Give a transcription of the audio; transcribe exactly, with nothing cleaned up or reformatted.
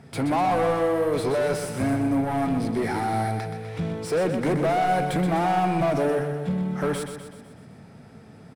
Tomorrow's less than the ones behind. Said goodbye to my mother, her